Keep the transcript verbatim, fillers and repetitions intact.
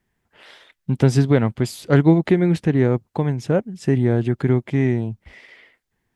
Entonces, bueno, pues algo que me gustaría comenzar sería, yo creo que